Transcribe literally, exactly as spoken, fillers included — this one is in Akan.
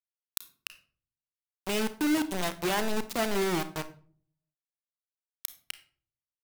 Mentumi gyina dua no nkyɛn yɛ.